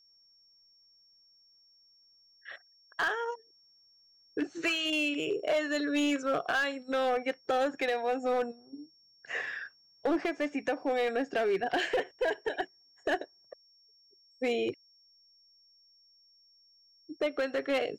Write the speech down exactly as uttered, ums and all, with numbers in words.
Ah, sí, es el mismo. Ay, no, que todos queremos un, un jefecito joven en nuestra vida. Sí, te cuento que